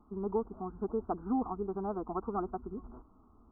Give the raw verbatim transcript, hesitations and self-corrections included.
des mégots qui sont jetés chaque jour en ville de Genève et qu'on retrouve dans l'espace public.